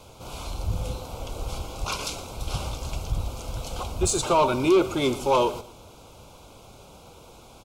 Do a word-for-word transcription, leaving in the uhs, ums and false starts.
This is called a neoprene float.